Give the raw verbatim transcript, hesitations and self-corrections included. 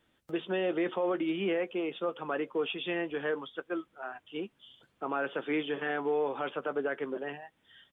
इसमें way forward यही है कि इस वक्त हमारी कोशिशें जो है मुस्तकिल थी। हमारे सफ़ीर जो हैं वो हर सतह पे जाके मिले हैं,